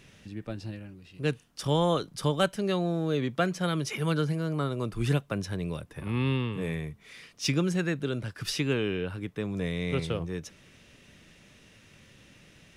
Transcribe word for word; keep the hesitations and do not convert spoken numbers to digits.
이제 밑반찬이라는 것이. 그러니까 저, 저 같은 경우에 밑반찬하면 제일 먼저 생각나는 건 도시락 반찬인 것 같아요. 음. 네. 지금 세대들은 다 급식을 하기 때문에 그렇죠. 이제